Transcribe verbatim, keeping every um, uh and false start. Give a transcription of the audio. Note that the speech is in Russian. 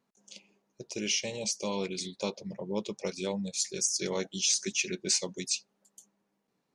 Это решение стало результатом работы, проделанной вследствие логической череды событий.